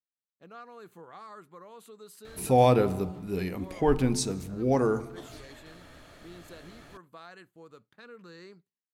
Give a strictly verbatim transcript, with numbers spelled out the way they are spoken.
And not only for ours, but also the sins thought of the, the importance of water means that he provided for the penalty